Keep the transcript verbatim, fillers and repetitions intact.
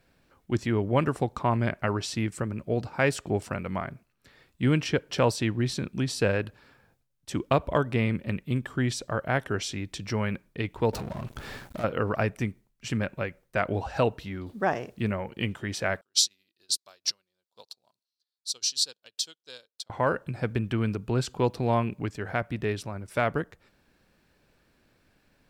with you a wonderful comment I received from an old high school friend of mine. You and Ch- Chelsea recently said to up our game and increase our accuracy to join a quilt-along. Uh, or I think she meant like that will help you, right. you know, increase accuracy is by joining the quilt-along. So she said, I took that to heart and have been doing the Bliss quilt-along with your Happy Days line of fabric.